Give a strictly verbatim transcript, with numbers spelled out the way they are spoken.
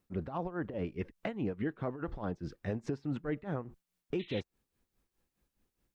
At a dollar a day, if any of your covered appliances and systems break down, H S